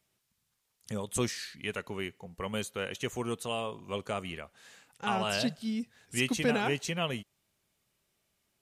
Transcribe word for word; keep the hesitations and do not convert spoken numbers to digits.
Jo, což je takový kompromis, to je ještě furt docela velká víra. A ale třetí většina, většina lidí